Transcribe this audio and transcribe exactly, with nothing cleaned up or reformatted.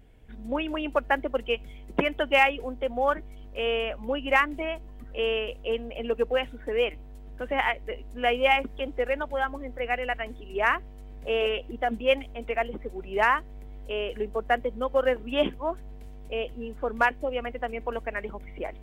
muy, muy importante, porque siento que hay un temor eh, muy grande eh, en, en lo que pueda suceder. Entonces, la idea es que en terreno podamos entregarle la tranquilidad eh, y también entregarle seguridad. Eh, lo importante es no correr riesgos eh, e informarse obviamente también por los canales oficiales.